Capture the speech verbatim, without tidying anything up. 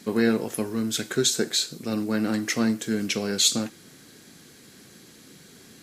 aware of a room's acoustics than when I'm trying to enjoy a snack.